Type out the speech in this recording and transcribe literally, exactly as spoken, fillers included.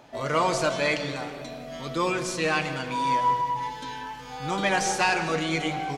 O rosa bella, o dolce anima mia, non me lasciar morire in